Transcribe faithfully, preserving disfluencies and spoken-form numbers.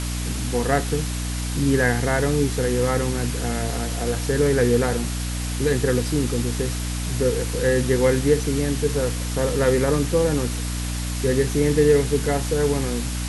borracho, y la agarraron y se la llevaron a, a, a la selva y la violaron entre los cinco. Entonces eh, llegó el día siguiente, o sea, la violaron toda la noche, y al día siguiente llegó a su casa, bueno,